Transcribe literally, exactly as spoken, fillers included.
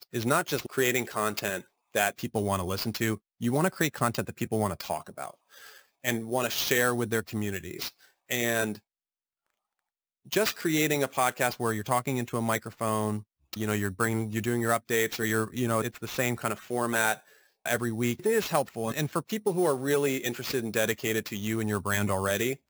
is not just creating content that people want to listen to. You want to create content that people want to talk about and want to share with their communities. And just creating a podcast where you're talking into a microphone, you know, you're bringing, you're doing your updates, or you're, you know, it's the same kind of format every week. It is helpful. And for people who are really interested and dedicated to you and your brand already,